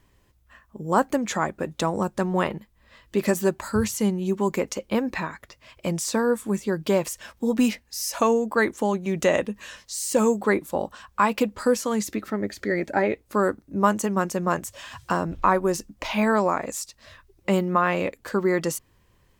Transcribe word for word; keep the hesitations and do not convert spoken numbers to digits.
Let them try, but don't let them win. Because the person you will get to impact and serve with your gifts will be so grateful you did. So grateful. I could personally speak from experience. I, for months and months and months, um, I was paralyzed in my career decision.